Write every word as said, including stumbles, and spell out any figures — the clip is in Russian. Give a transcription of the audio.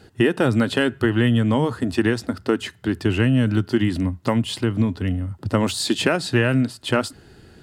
И это означает появление новых интересных точек притяжения для туризма, в том числе внутреннего. Потому что сейчас реальность часто